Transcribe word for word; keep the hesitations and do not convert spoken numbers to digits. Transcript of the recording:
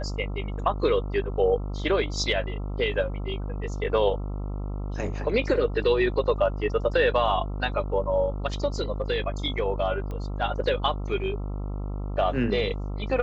視点で見て、マクロっていうとこう広い視野で経済を見ていくんですけど、はいはい、ミクロってどういうことかっていうと、例えばなんかこの、まあ、一つの例えば企業があるとした、例えばアップルがあって、うん、ミクロ